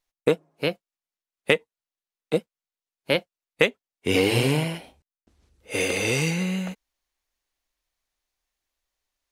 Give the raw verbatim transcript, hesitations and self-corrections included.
えええええええええ